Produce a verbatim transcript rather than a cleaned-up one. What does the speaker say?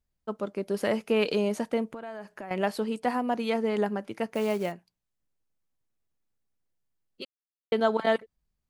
porque tú sabes que en esas temporadas caen las hojitas amarillas de las maticas que hay allá. Y una buena.